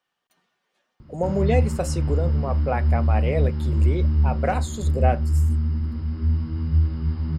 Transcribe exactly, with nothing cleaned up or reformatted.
Uma mulher está segurando uma placa amarela que lê "Abraços grátis".